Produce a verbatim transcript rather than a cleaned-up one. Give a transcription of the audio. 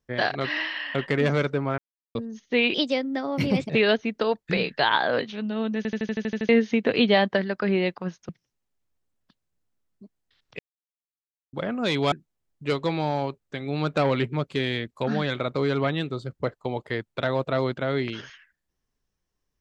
Eh, no, no querías verte mal. Sí, y yo no, mi vestido así todo pegado, yo no necesito, y ya entonces lo cogí de costo. Bueno, igual, yo como tengo un metabolismo que como y al rato voy al baño, entonces pues como que trago, trago y trago y